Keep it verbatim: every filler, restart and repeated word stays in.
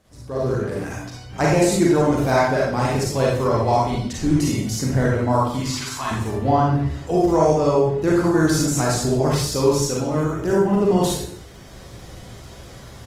brother in that. I guess you could throw in the fact that Mike has played for a whopping two teams compared to Marquise just playing for one. Overall, though, their careers since high school are so similar. They're one of the most